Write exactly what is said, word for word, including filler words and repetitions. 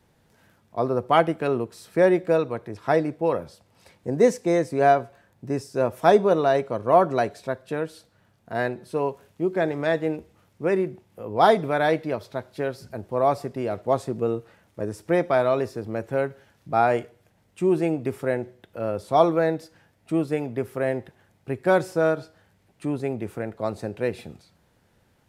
although the particle looks spherical, but is highly porous. In this case, you have this uh, fiber like or rod like structures, and so you can imagine very uh, wide variety of structures and porosity are possible by the spray pyrolysis method, by choosing different uh, solvents, choosing different precursors, choosing different concentrations.